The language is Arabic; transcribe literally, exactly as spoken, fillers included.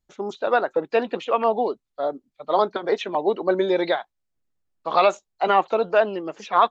في مستقبلك، فبالتالي انت مش هتبقى موجود. ف- فطالما انت ما بقتش موجود، امال مين اللي رجع؟ فخلاص انا هفترض بقى ان مفيش عقل